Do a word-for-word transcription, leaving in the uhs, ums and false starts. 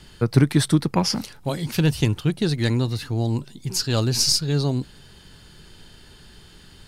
trucjes toe te passen? Oh, ik vind het geen trucjes. Ik denk dat het gewoon iets realistischer is om